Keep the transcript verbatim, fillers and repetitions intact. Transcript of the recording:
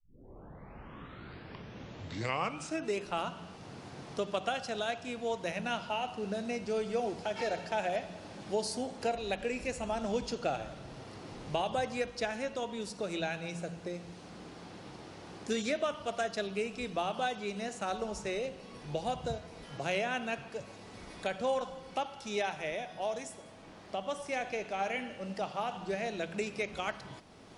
ध्यान से देखा तो पता चला कि वो दहना हाथ उन्होंने जो यूँ उठा के रखा है वो सूख कर लकड़ी के समान हो चुका है। बाबा जी अब चाहे तो भी उसको हिला नहीं सकते। तो ये बात पता चल गई कि बाबा जी ने सालों से बहुत भयानक कठोर तप किया है और इस तपस्या के कारण उनका हाथ जो है लकड़ी के काट